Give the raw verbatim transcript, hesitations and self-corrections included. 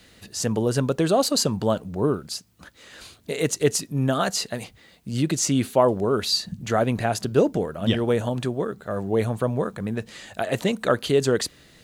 symbolism, but there's also some blunt words. It's it's not, I mean, you could see far worse driving past a billboard on yeah. your way home to work or way home from work. I mean, the, I think our kids are exposed